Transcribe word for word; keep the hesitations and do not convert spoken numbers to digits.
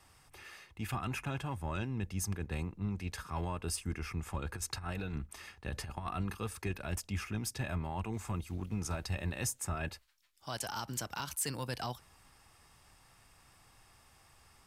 Die Veranstalter wollen mit diesem Gedenken die Trauer des jüdischen Volkes teilen. Der Terrorangriff gilt als die schlimmste Ermordung von Juden seit der N S-Zeit. Heute Abend ab achtzehn Uhr wird auch